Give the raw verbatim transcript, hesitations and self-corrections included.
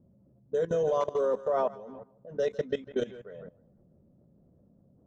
They're no longer a problem, and they can be good friends.